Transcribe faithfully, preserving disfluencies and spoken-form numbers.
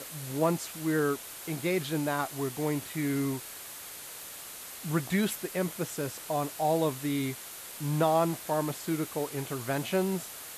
once we're engaged in that, we're going to reduce the emphasis on all of the non-pharmaceutical interventions